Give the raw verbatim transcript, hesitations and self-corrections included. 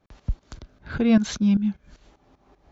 хрен с ними